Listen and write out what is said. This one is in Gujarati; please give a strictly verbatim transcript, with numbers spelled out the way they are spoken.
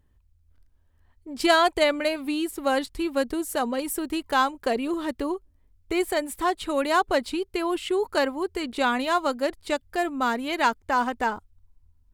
જ્યાં તેમણે વીસ વર્ષથી વધુ સમય સુધી કામ કર્યું હતું તે સંસ્થા છોડ્યા પછી તેઓ શું કરવું તે જાણ્યા વગર ચક્કર માર્યે રાખતા હતા.